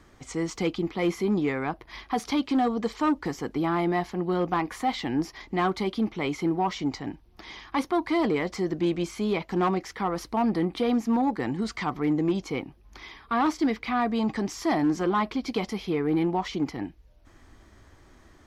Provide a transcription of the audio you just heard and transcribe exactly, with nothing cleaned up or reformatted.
crisis taking place in Europe has taken over the focus at the I M F and World Bank sessions now taking place in Washington. I spoke earlier to the B B C economics correspondent James Morgan, who's covering the meeting. I asked him if Caribbean concerns are likely to get a hearing in Washington.